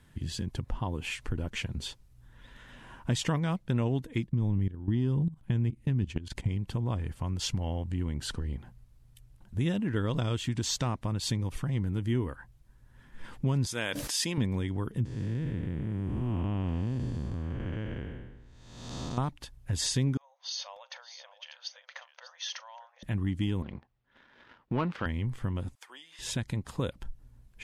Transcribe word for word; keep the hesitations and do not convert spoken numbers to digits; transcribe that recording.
He's into polished productions. I strung up an old eight millimeter reel, and the images came to life on the small viewing screen. The editor allows you to stop on a single frame in the viewer. Ones that seemingly were in- stopped as single, solitary images. They become very strong and revealing. One frame from a three-second clip